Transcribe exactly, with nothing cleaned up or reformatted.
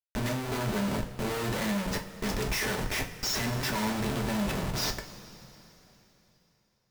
The word end is the Church, Saint John the Evangelist.